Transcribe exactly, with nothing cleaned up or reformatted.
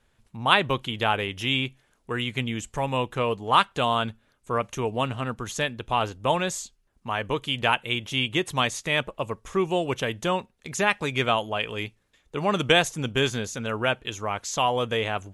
my bookie dot a g, where you can use promo code LOCKEDON for up to a one hundred percent deposit bonus. my bookie dot a g gets my stamp of approval, which I don't exactly give out lightly. They're one of the best in the business, and their rep is rock solid. They have